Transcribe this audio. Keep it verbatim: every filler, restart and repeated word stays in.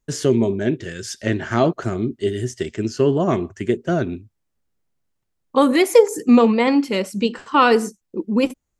is so momentous, and how come it has taken so long to get done? Well, this is momentous because with